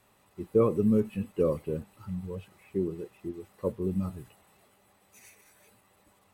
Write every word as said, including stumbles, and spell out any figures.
He thought the merchant's daughter, and was sure that she was probably married.